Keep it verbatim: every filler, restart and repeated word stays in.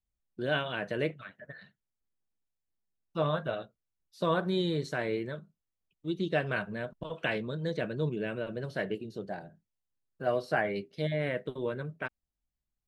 หรือเอาอาจจะเล็กหน่อยก็ได้ซอสเหรอซอสนี่ใส่น้ำวิธีการหมักนะเพราะไก่มันเนื่องจากมันนุ่มอยู่แล้วเราไม่ต้องใส่เบกกิ้งโซดาเราใส่แค่ตัวน้ำตาล